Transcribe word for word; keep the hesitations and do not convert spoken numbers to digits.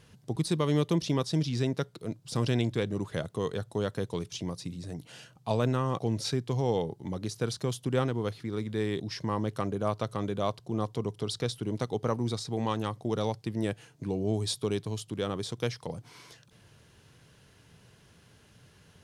Pokud se bavíme o tom přijímacím řízení, tak samozřejmě není to jednoduché, jako, jako jakékoliv přijímací řízení. Ale na konci toho magisterského studia nebo ve chvíli, kdy už máme kandidáta, kandidátku na to doktorské studium, tak opravdu za sebou má nějakou relativně dlouhou historii toho studia na vysoké škole.